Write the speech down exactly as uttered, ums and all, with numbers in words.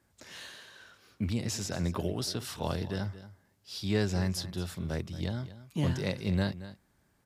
Mir ist es eine große Freude, hier sein zu dürfen bei dir ja. und erinnere